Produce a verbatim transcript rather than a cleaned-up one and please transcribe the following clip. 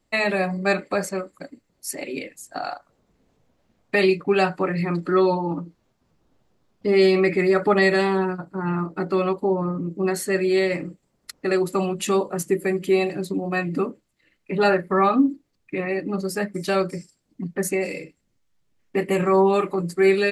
ver, ver puede ser series, ah, películas, por ejemplo, eh, me quería poner a, a, a tono con una serie que le gustó mucho a Stephen King en su momento, que es la de From, que no sé si has escuchado, que es una especie de, de terror con thriller.